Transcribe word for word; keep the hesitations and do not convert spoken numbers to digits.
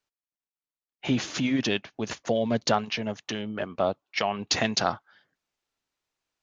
He feuded with former Dungeon of Doom member John Tenta.